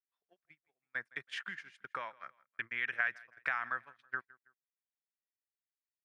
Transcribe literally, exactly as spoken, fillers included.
opriepen om met excuses te komen. De meerderheid van de Kamer was er